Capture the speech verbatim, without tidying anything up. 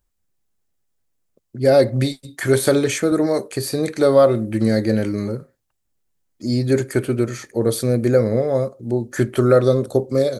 Ya bir küreselleşme durumu kesinlikle var dünya genelinde. İyidir, kötüdür, orasını bilemem ama bu kültürlerden kopmaya